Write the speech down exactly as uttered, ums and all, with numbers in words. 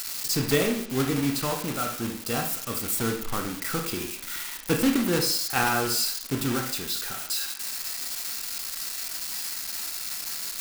Today, we're going to be talking about the death of the third-party cookie. But think of this as the director's cut.